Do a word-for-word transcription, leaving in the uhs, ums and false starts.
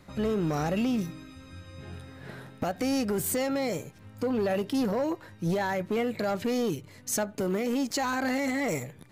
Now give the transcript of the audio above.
ने मार ली। पति गुस्से में, तुम लड़की हो या आईपीएल ट्रॉफी, सब तुम्हें ही चाह रहे हैं।